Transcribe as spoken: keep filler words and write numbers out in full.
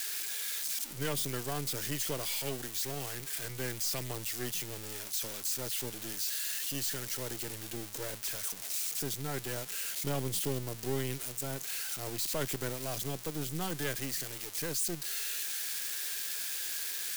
Nelson, the runner, he's got to hold his line, and then someone's reaching on the outside. So that's what it is. He's going to try to get him to do a grab tackle. There's no doubt Melbourne Storm are brilliant at that. Uh, we spoke about it last night, but there's no doubt he's going to get tested.